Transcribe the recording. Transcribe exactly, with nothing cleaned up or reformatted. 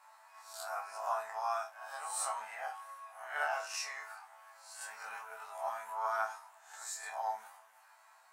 That'll be the line wire. And then also on here, I'm going to add a tube. Take a little bit of the line wire, twist it on.